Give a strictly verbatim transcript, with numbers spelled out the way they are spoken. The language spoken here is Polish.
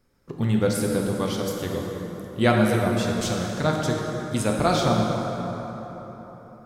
Uniwersytetu Warszawskiego. Ja nazywam się Przemek Krawczyk i zapraszam